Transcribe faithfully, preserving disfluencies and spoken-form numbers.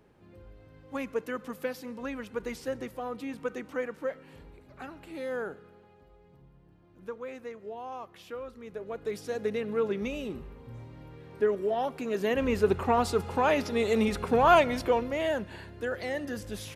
Wait, but they're professing believers, but they said they followed Jesus, but they prayed a prayer. I don't care. The way they walk shows me that what they said they didn't really mean. They're walking as enemies of the cross of Christ, and, he, and he's crying. He's going, man, their end is destroyed.